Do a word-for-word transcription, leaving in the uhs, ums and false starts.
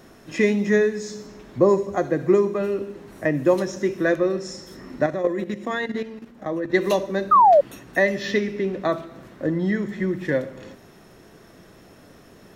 Changes both at the global and domestic levels that are redefining our development and shaping up a new future